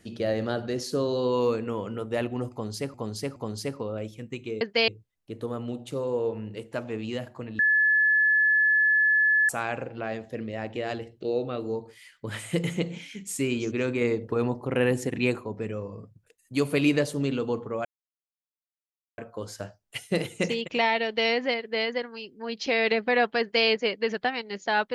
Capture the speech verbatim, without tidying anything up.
y que además de eso no, nos dé algunos consejos, consejos, consejos. Hay gente que, De, que toma mucho mm, estas bebidas con el azar, la enfermedad que da al estómago. Sí, yo creo que podemos correr ese riesgo, pero yo feliz de asumirlo por probar cosas. sí, claro, debe ser, debe ser muy, muy chévere, pero pues de ese, de eso también estaba